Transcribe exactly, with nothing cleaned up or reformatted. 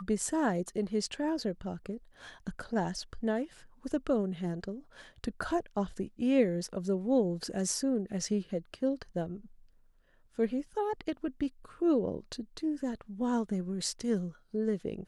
Besides, in his trouser pocket, a clasp knife with a bone handle to cut off the ears of the wolves as soon as he had killed them, for he thought it would be cruel to do that while they were still living.